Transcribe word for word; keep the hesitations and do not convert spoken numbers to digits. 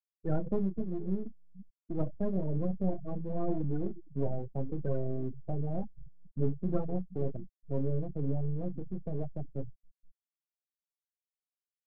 C'est un peu du coup, tu vas prendre normalement un mois ou deux, tu vas prendre peut-être trois ans, mais plus d'un an, tu pourrais pas. Normalement, ça devient un mois, c'est tout savoir faire ça.